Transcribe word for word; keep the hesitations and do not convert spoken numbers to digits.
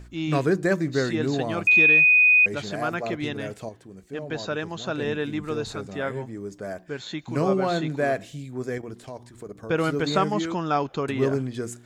Y no, si el Señor quiere, la semana que viene empezaremos a leer el libro de Santiago, versículo a versículo. Pero empezamos con la autoría.